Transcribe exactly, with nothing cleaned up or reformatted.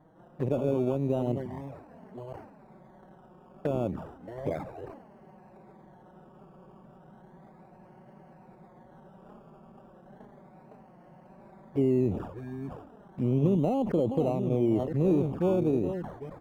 Is that a one gallon? Um, yeah. Is new mantle put on the new forty.